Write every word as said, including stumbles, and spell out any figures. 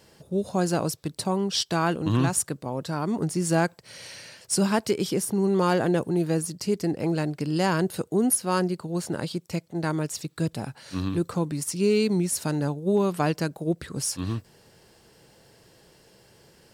Hochhäuser aus Beton, Stahl und mhm. Glas gebaut haben. Und sie sagt, so hatte ich es nun mal an der Universität in England gelernt. Für uns waren die großen Architekten damals wie Götter. Mhm. Le Corbusier, Mies van der Rohe, Walter Gropius. Mhm.